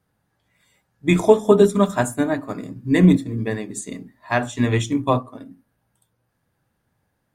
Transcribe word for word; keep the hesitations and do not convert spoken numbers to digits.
بیخود خودتونو خسته نکنین. نمیتونین بنویسین. هرچی نوشتین پاک کنین.